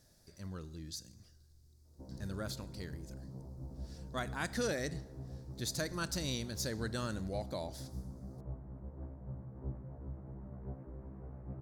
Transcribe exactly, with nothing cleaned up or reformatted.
and we're losing. And the refs don't care either. Right? I could just take my team and say we're done and walk off.